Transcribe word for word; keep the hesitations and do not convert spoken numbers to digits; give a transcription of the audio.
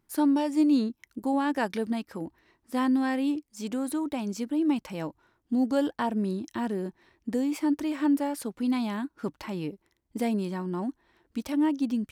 सम्भाजीनि ग'वा गाग्लोबनायखौ जानुवारि जिद'जौ दाइनजिब्रै मायथाइयाव मुगल आर्मि आरो दै सान्थ्रि हानजा सौफैनाया होबथायो, जायनि जाउनाव बिथाङा गिदिंफिनो।